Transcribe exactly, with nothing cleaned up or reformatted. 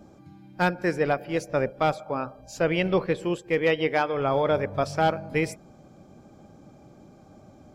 Antes de la fiesta de Pascua, sabiendo Jesús que había llegado la hora de pasar de este